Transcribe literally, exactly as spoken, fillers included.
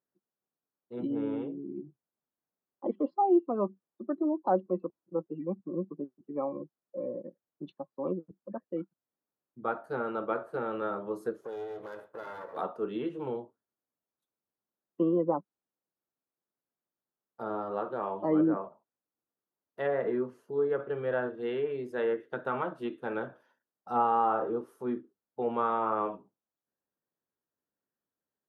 Uhum. E aí foi só isso, mas eu super tenho vontade de conhecer outras cidades junto, se você tiver um, eh, indicações, eu super aceito. Bacana, bacana. Você foi mais pra a turismo? Sim, exato. Ah, legal, Aí legal. É, eu fui a primeira vez, aí fica até uma dica, né. Ah, eu fui pra uma